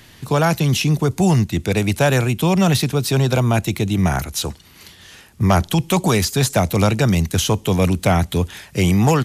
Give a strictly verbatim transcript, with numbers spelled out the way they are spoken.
colato in cinque punti per evitare il ritorno alle situazioni drammatiche di marzo. Ma tutto questo è stato largamente sottovalutato e in molti